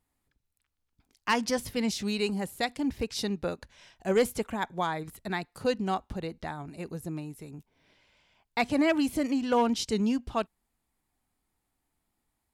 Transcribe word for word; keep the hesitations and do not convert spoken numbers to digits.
I just finished reading her second fiction book, Aristocrat Wives, and I could not put it down. It was amazing. Ekene recently launched a new podcast